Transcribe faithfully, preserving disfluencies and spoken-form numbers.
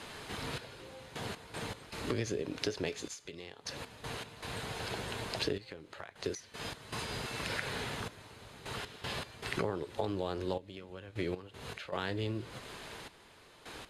because it just makes it spin out. So you can practice, or an online lobby or whatever you want to try it in.